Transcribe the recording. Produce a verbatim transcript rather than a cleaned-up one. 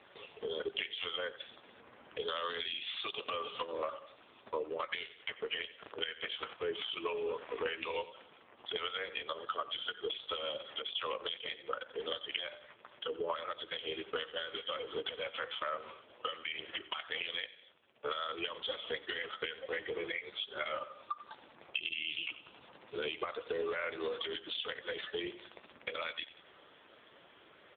uh, the picture that is already suitable for, for one equity. The initial place is low, very low. So it was anything unconscious, just, uh, just throw it back in, but you know, to get the one, I think they hit it very bad, you know, it's a good effort from, from the, the batting unit. Uh, young Justin Graves played regular innings. Uh, he, uh, he batted very well, he was doing the straight leg speed. You know, I think